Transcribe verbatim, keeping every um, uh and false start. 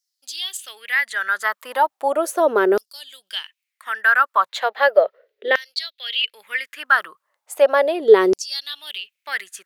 ଜିଆ ସୌରା ଜନଜାତିର ପୁରୁଷମାନଙ୍କ ଲୁଗା ଖଣ୍ଡର ପଛଭାଗ ଲାଞ୍ଜ ପରି ଓହଳିଥିବାରୁ ସେମାନେ ଲାଞ୍ଜିଆ ନାମରେ ପରିଚିତ।